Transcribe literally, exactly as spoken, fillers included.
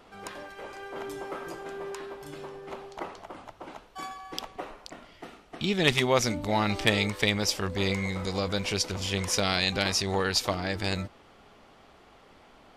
Even if he wasn't Guan Ping, famous for being the love interest of Jing Sai in Dynasty Warriors five, and